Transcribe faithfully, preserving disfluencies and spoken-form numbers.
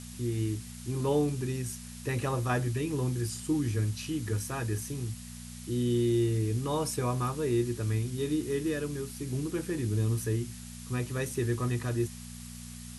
que em Londres tem aquela vibe bem Londres suja, antiga, sabe, assim. E, nossa, eu amava ele também. E ele, ele era o meu segundo preferido, né? Eu não sei como é que vai ser, ver com a minha cabeça